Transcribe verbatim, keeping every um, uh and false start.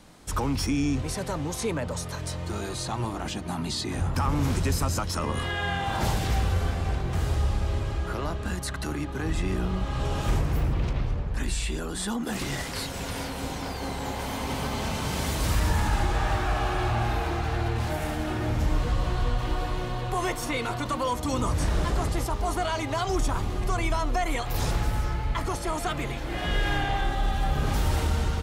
Skončí... My sa tam musíme dostať. To je samovražedná misia. Tam, kde sa začal. Chlapec, ktorý prežil, prišiel zomrieť. Povedzte im, ako to bolo v tú noc. Ako ste sa pozerali na muža, ktorý vám veril. Ako ste ho zabili.